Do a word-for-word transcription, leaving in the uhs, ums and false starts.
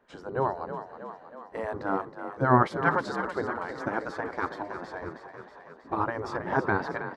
which is the newer one. And uh, there are some differences between the mics. They have the same capsule, the same body, and the same head basket.